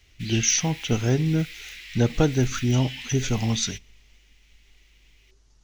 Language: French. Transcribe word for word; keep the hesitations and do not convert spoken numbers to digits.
de Chantereine n'a pas d'affluent référencé.